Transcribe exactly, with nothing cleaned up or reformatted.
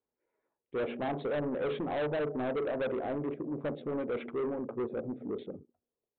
Der Schwarze Eschen-Auwald meidet aber die eigentliche Uferzone der Ströme und größeren Flüsse.